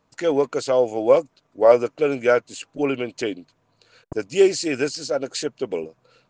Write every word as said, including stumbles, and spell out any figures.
Care workers are overworked while the clinic yard is poorly maintained. The D A say this is unacceptable.